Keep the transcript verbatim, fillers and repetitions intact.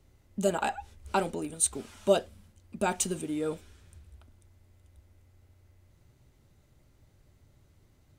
then I, I don't believe in school. But back to the video.